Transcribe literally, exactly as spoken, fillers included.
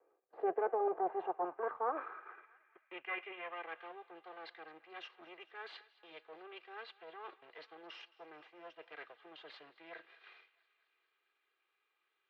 Se trata de un proceso complejo y que hay que llevar a cabo con todas las garantías jurídicas y económicas, pero estamos convencidos de que recogemos el sentir